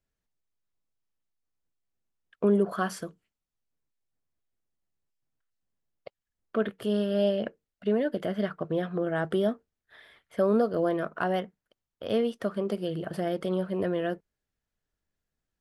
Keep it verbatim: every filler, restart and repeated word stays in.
Un lujazo, porque primero que te hace las comidas muy rápido, segundo que bueno, a ver, he visto gente que, o sea, he tenido gente a mi alrededor